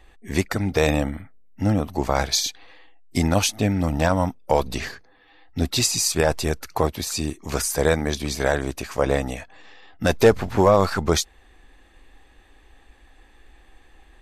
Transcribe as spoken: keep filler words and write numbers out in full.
Викам денем, но не отговаряш, и нощем, но нямам отдих. Но ти си святият, който си възцарен между Израилевите хваления. На те поповаваха бащи